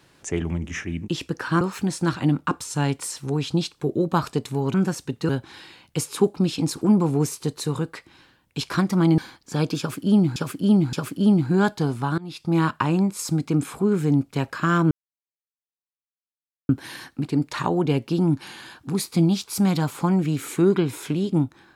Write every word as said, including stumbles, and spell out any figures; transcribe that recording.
Erzählungen geschrieben. Ich bekam Bedürfnis nach einem Abseits, wo ich nicht beobachtet wurde. Das Bedürfnis, es zog mich ins Unbewusste zurück. Ich kannte meinen, seit ich auf ihn, ich auf ihn, ich auf ihn hörte, war nicht mehr eins mit dem Frühwind, der kam, mit dem Tau, der ging, wusste nichts mehr davon, wie Vögel fliegen.